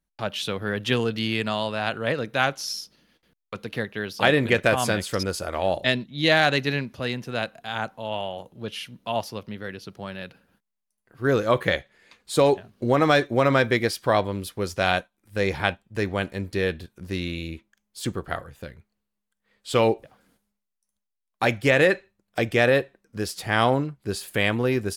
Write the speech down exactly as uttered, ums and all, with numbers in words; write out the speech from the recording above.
touch, so her agility and all that, right? Like that's what the character is like. I didn't get that comics. sense from this at all. And yeah, they didn't play into that at all, which also left me very disappointed. Really? Okay. So yeah. one of my one of my biggest problems was that they had they went and did the superpower thing. So yeah. I get it. I get it. This town, this family, this